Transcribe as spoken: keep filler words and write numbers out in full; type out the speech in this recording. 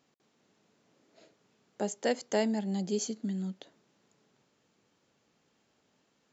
поставь таймер на десять минут